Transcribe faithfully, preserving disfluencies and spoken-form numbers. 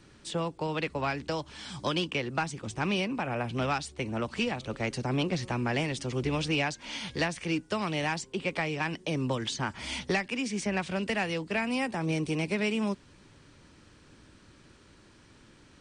cobre, cobalto o níquel, básicos también para las nuevas tecnologías, lo que ha hecho también que se tambaleen estos últimos días las criptomonedas y que caigan en bolsa. La crisis en la frontera de Ucrania también tiene que ver y